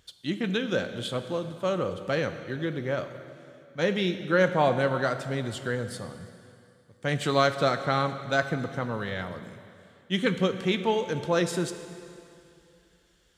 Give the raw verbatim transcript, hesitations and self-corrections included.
You can do that. Just upload the photos. Bam, you're good to go. Maybe Grandpa never got to meet his grandson. paint your life dot com, that can become a reality. You can put people and places